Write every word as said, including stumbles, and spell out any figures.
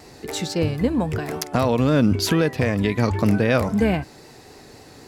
주제는 뭔가요? 아, 오늘은 순례 태양 얘기할 건데요. 네.